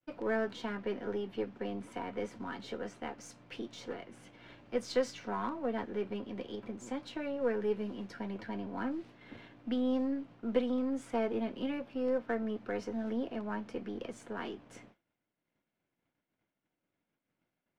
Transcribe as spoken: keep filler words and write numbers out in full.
World champion Olivia Bryn said this one. She was left speechless. It's just wrong. We're not living in the eighteenth century. We're living in twenty twenty-one. Bean Bryn said in an interview, for me personally, I want to be as light